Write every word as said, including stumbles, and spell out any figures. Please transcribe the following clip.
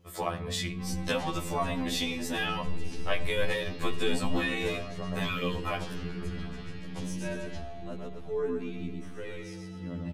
Flying machines. Done with the flying machines now. I can go ahead and put those away. No, I'm... Instead, let the poor and needy praise your name.